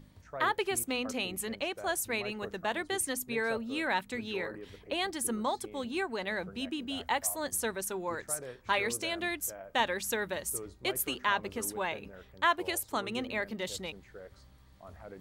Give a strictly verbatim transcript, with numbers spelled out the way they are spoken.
Abacus maintains an A plus rating with the Better Business Bureau year after year and is a multiple-year winner of B B B Excellent Service Awards. Higher standards, better service. It's the Abacus way. Abacus Plumbing and Air Conditioning.